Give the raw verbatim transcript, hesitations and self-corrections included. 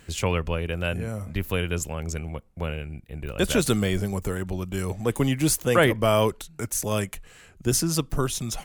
his shoulder blade and then yeah. deflated his lungs and w- went in, into like it's that. Just amazing what they're able to do. Like when you just think right. about, it's like, this is a person's